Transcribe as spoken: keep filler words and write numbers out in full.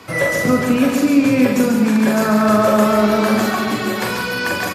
दुनिया